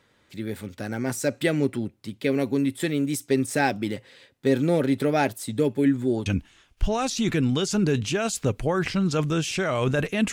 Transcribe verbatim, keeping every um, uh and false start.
scrive Fontana, ma sappiamo tutti che è una condizione indispensabile per non ritrovarsi dopo il voto. Plus, you can listen to just the portions of the show that